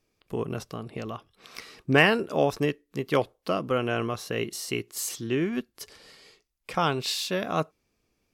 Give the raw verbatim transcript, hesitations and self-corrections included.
på nästan hela. Men avsnitt nittioåtta börjar närma sig sitt slut. Kanske att